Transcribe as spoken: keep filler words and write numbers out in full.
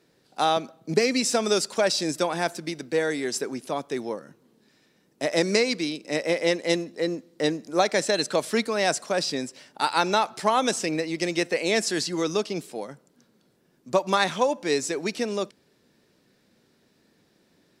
Um, maybe some of those questions don't have to be the barriers that we thought they were. And, and maybe, and, and, and, and like I said, it's called frequently asked questions. I, I'm not promising that you're going to get the answers you were looking for. But my hope is that we can look